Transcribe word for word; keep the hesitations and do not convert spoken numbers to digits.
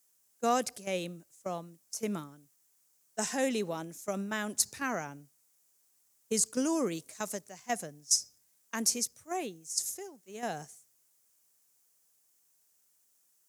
God came from Teman, the Holy One from Mount Paran. His glory covered the heavens, and his praise filled the earth.